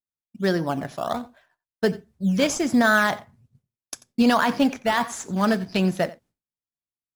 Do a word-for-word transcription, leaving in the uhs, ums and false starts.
really wonderful. But this is not, you know, I think that's one of the things that